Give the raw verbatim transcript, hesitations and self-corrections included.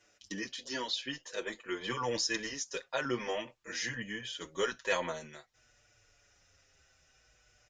Il étudie ensuite avec le violoncelliste allemand Julius Goltermann.